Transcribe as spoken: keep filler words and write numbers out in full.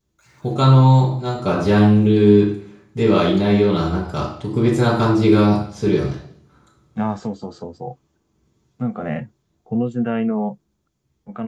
他のなんかジャンルではいないようななんか特別な感じがするよね。ああ、そうそうそうそう。なんかね、この時代の他